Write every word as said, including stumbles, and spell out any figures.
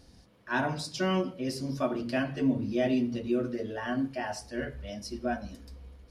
Armstrong es un fabricante mobiliario interior de Lancaster, Pensilvania.